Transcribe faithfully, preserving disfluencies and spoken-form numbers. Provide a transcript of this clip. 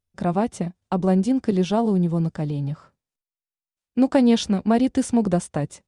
кровати, а блондинка лежала у него на коленях. Ну, конечно, Мари, ты смог достать.